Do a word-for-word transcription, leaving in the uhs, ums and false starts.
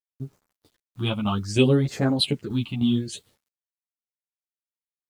We have an auxiliary channel strip that we can use.